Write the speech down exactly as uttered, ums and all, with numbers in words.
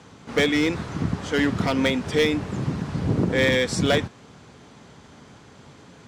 belly in, so you can maintain a slight